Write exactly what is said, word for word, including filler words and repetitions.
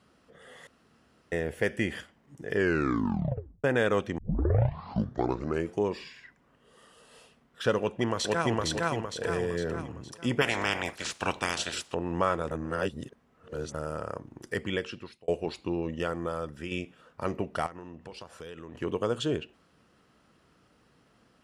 Ε, Φετίχ. Ε, ένα ερώτημα. Ο Παναθηναϊκός, ξέρω εγώ τι μας κάνει, ή περιμένει τις προτάσεις των μάνατζερ να, να επιλέξει τους στόχους του για να δει αν του κάνουν, πόσα θέλουν και ούτω καθεξής.